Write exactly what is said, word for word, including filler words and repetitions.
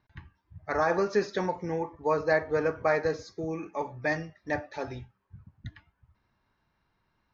A rival system of note was that developed by the school of Ben Naphtali.